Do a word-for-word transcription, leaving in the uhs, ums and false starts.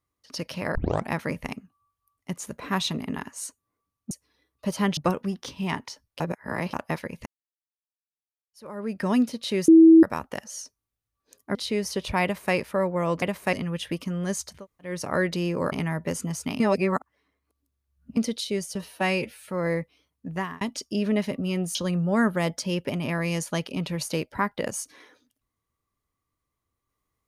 to care about everything. It's the passion in us. It's potential, but we can't care about her about everything. So are we going to choose about this? Or choose to try to fight for a world, try to fight in which we can list the letters R D or in our business name? You know, we're going to choose to fight for that, even if it means more red tape in areas like interstate practice.